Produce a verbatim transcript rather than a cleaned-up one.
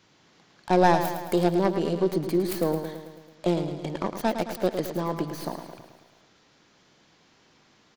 Alas, they have not been able to do so, and an outside expert is now being sought.